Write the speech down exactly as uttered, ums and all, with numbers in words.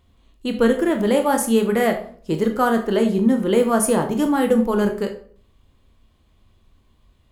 இப்ப இருக்கிற விலைவாசியை விட எதிர்காலத்துல இன்னும் விலைவாசி அதிகமாயிடும் போல இருக்கு.